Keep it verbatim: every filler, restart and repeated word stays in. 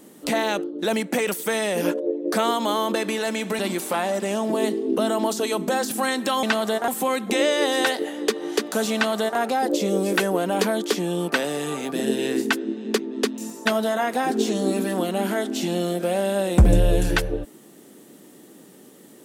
Cab, let me pay the fare. Come on, baby, let me bring you Friday and win. But I'm also your best friend, don't you know that I forget. Cause you know that I got you even when I hurt you, baby. Know that I got you even when I hurt you, baby.